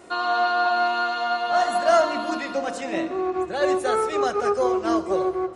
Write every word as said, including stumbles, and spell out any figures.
Aj zdrav mi budi domaćine, zdravica svima tako naokolo.